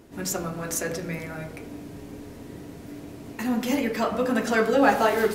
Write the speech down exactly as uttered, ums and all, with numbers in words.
When someone once said to me, like, I don't get it, your book on the color blue, I thought you were